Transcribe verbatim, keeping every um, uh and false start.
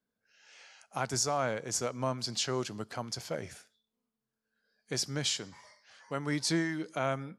Our desire is that mums and children would come to faith. It's mission. When we do um,